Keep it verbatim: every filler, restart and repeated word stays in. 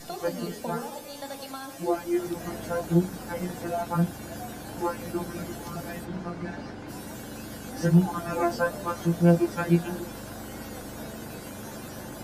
一つにおらせていただきます。ご愛用の方と大変selamat. Tuhan hidup lebih mengenai semuanya. Semua alasan masuknya dosa itu